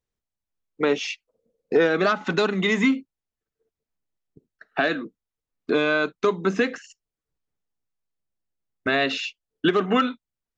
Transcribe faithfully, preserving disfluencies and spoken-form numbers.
ماشي. آه بيلعب في الدوري الانجليزي. حلو. آه توب ستة. ماشي. ليفربول.